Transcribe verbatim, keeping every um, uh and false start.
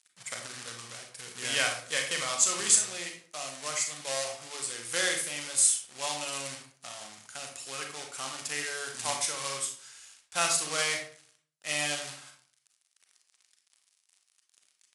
I'm trying to remember back to it. Yeah, yeah, yeah, it came out. So recently, um, Rush Limbaugh, who was a very famous, well-known, um, kind of political commentator, mm-hmm. talk show host, passed away, and